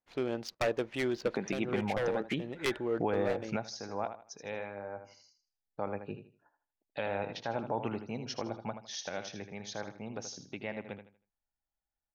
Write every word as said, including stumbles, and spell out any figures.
influenced by the views of ممكن تجيب Henry المرتبات George دي and Edward وفي Bellamy. نفس الوقت آه، اقول لك ايه آه، اشتغل برضه الاثنين، مش هقول لك ما تشتغلش الاثنين، اشتغل الاثنين بس بجانب